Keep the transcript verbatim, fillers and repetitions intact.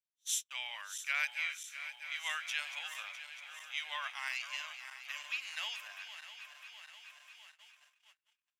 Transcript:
Star, God, you, you are Jehovah. You are I am, and we know that.